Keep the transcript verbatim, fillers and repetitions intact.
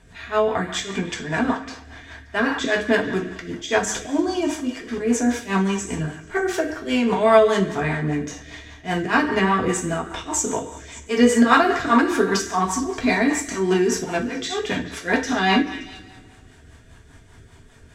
how our children turn out. That judgment would be just only if we could raise our families in a perfectly moral environment, and that now is not possible. It is not uncommon for responsible parents to lose one of their children for a time